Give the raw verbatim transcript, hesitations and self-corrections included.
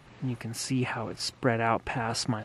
You can see how it's spread out past my